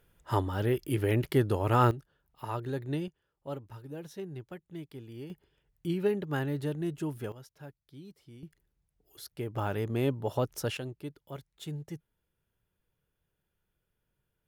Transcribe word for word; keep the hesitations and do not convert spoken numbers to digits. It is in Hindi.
हमारे इवेंट के दौरान आग लगने और भगदड़ से निपटने के लिए इवेंट मैनेजर ने जो व्यवस्था की थी उसके बारे में बहुत सशंकित और चिंतित